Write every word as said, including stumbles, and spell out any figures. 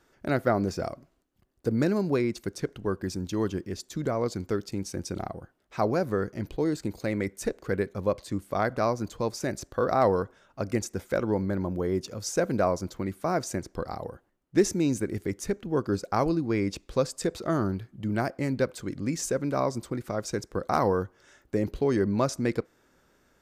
And I found this out. The minimum wage for tipped workers in Georgia is two dollars and thirteen cents an hour. However, employers can claim a tip credit of up to five dollars and twelve cents per hour against the federal minimum wage of seven dollars and twenty-five cents per hour. This means that if a tipped worker's hourly wage plus tips earned do not end up to at least seven dollars and twenty-five cents per hour, the employer must make up